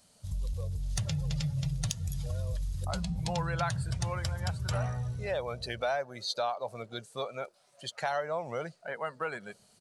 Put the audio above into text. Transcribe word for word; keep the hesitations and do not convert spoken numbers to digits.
No problem. Uh, more relaxed this morning than yesterday? Yeah, it wasn't too bad. We started off on a good foot and it just carried on, really. It went brilliantly.